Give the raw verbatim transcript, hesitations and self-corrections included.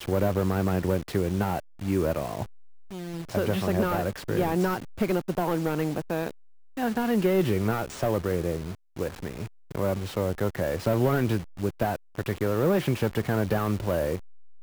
whatever my mind went to and not you at all. Mm, so I've definitely just like had not, that experience. Yeah, not picking up the ball and running with it. Yeah, not engaging, not celebrating with me. Where I'm just like, okay. So I've learned to, with that particular relationship to kind of downplay